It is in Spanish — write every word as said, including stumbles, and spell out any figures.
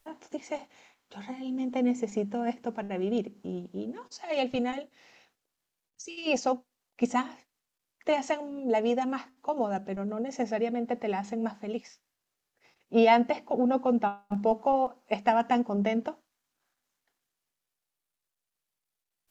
dices, yo realmente necesito esto para vivir. Y, y no sé, y al final, sí, eso quizás te hacen la vida más cómoda, pero no necesariamente te la hacen más feliz. Y antes uno con tan poco estaba tan contento.